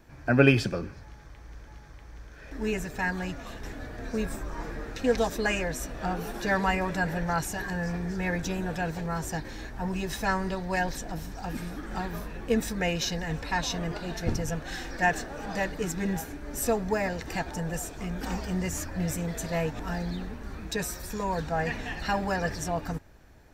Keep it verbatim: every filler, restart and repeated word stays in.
and releasable. We as a family, we've peeled off layers of Jeremiah O'Donovan Rossa and Mary Jane O'Donovan Rossa, and we have found a wealth of, of, of information and passion and patriotism that that has been so well kept in this in, in, in this museum today. I'm just floored by how well it has all come.